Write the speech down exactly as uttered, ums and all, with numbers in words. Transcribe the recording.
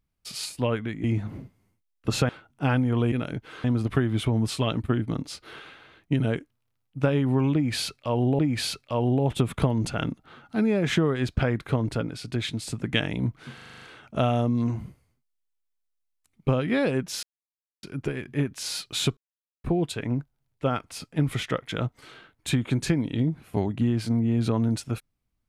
slightly the same annually, you know, same as the previous one with slight improvements. You know, they release a, release a lot of content. And yeah, sure, it is paid content. It's additions to the game. Um, but yeah, it's it's supporting that infrastructure to continue for years and years on into the